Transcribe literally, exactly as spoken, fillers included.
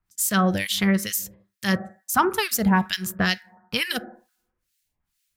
sell their shares is that sometimes it happens that in a